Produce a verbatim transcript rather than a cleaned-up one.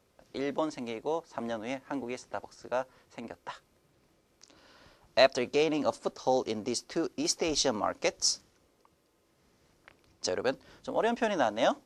일본 생기고 삼 년 후에 한국에 스타벅스가 생겼다. After gaining a foothold in these two East Asian markets. 자, 여러분 좀 어려운 표현이 나왔네요.